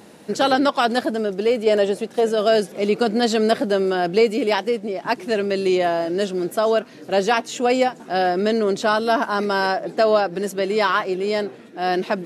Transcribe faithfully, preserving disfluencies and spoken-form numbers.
ان شاء الله نقعد نخدم بلادي. انا جو سوي تري هوروز اللي كنت نجم نخدم بلادي اللي عطيتني اكثر من اللي نجم نتصور. رجعت شويه منه ان شاء الله، اما توا بالنسبه لي عائليا نحب